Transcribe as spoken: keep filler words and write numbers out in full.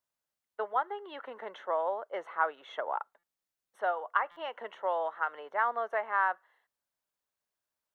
The one thing you can control is how you show up. So I can't control how many downloads I have.